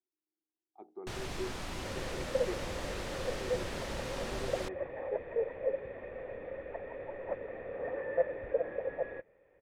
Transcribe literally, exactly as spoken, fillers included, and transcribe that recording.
Actualmente,